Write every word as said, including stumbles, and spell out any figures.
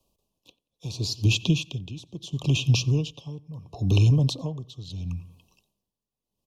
Es ist wichtig, den diesbezüglichen Schwierigkeiten und Problemen ins Auge zu sehen.